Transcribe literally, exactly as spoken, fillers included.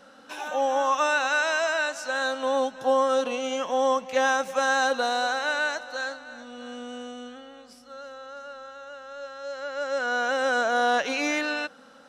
وسنقرئك فلا